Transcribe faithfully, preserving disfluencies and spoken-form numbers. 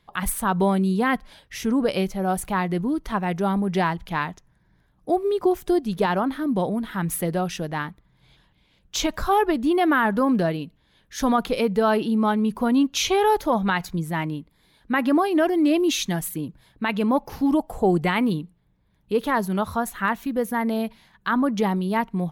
عصبانیت شروع به اعتراض کرده بود توجهمو جلب کرد. اون میگفت و دیگران هم با اون همصدا شدن. چه کار به دین مردم دارین؟ شما که ادعای ایمان میکنین چرا تهمت میزنین؟ مگه ما اینا رو نمیشناسیم؟ مگه ما کور و کودنیم؟ یکی از اونا خواست حرفی بزنه اما جمعیت